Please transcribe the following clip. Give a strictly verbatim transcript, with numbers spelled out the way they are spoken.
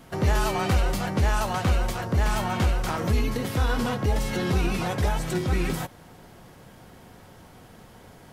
Now I, now I, now I, I redefine my destiny. I got to be.